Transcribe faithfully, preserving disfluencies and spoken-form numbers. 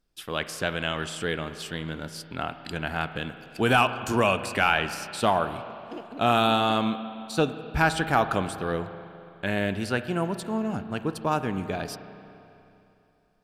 for like seven hours straight on stream, and that's not gonna happen without drugs, guys. Sorry. Um, so Pastor Cal comes through, and he's like, you know, what's going on? Like, what's bothering you guys?